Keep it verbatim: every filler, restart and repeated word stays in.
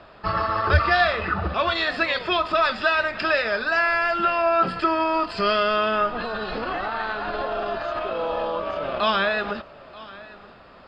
Okay, I want you to sing it four times, loud and clear. Landlord's daughter. Landlord's daughter. I'm